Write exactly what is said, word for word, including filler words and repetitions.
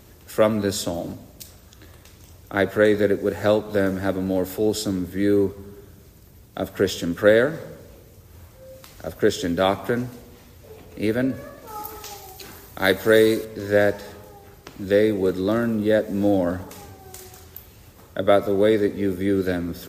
from this psalm. I pray that it would help them have a more fulsome view of Christian prayer, of Christian doctrine, even. I pray that they would learn yet more about the way that you view them